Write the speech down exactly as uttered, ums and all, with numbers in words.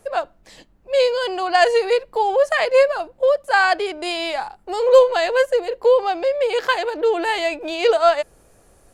ที่แบบมีเงินดูแลชีวิตกูผู้ชายที่แบบพูดจาดีๆอ่ะมึงรู้ไหมว่าชีวิตกูมันไม่มีใครมาดูแลอย่างนี้เลย